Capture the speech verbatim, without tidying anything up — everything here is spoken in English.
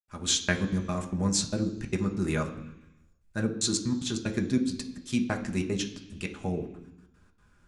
I was staggering about from one side of the pavement to the other, and it was as much as I could do to take the key back to the agent and get home.